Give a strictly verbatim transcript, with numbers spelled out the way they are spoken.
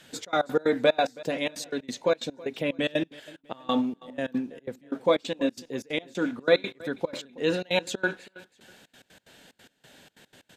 Let's try our very best to answer these questions that came in. Um, and if your question is, is answered, great. If your question isn't answered,